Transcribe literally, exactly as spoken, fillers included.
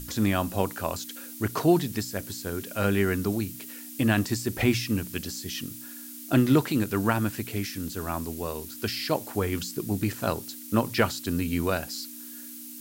in the Arm podcast recorded this episode earlier in the week in anticipation of the decision and looking at the ramifications around the world, the shockwaves that will be felt, not just in the U S.